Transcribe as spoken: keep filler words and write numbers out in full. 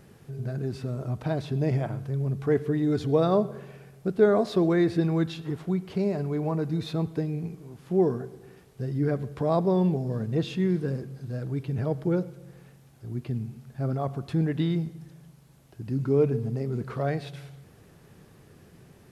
That is a passion they have. They want to pray for you as well. But there are also ways in which, if we can, we want to do something for it. That you have a problem or an issue that, that we can help with, that we can have an opportunity to do good in the name of the Christ